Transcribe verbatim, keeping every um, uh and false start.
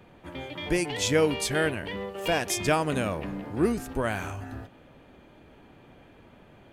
Big Joe Turner, Fats Domino, Ruth Brown.